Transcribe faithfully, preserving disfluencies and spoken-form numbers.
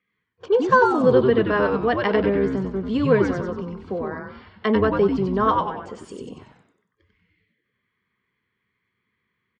Can you tell us a little bit about what editors and reviewers are looking for and what they do not want to see?